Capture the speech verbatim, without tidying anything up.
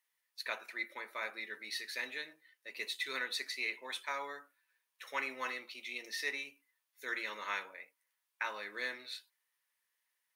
It's got the three point five liter V six engine that gets two hundred sixty-eight horsepower, twenty-one M P G in the city, thirty on the highway. Alloy rims,